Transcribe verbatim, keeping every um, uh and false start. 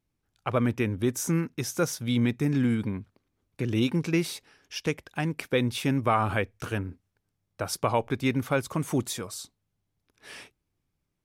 Aber mit den Witzen ist das wie mit den Lügen. Gelegentlich steckt ein Quäntchen Wahrheit drin. Das behauptet jedenfalls Konfuzius.